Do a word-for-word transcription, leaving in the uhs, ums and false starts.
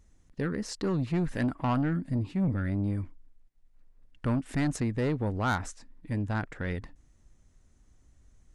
There is still youth and honor and humor in you. Don't fancy they will last in that trade.